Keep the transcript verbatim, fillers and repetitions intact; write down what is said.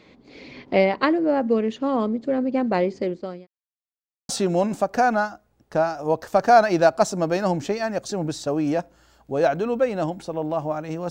علاوه بر بارش‌ها میتونم بگم برای سرویس آینده قاسم فكان فكان إذا قسم بينهم شيئا يقسم بالسوية ويعدل بينهم صلى الله عليه وسلم.